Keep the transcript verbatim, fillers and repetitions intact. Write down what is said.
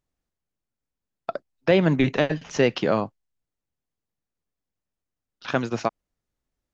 دايما بيتقال ساكي، اه. الخامس ده صح.